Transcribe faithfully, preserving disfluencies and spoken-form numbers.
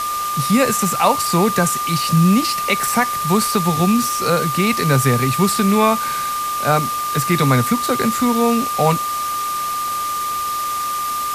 Hier ist es auch so, dass ich nicht exakt wusste, worum es äh, geht in der Serie. Ich wusste nur, ähm, es geht um eine Flugzeugentführung und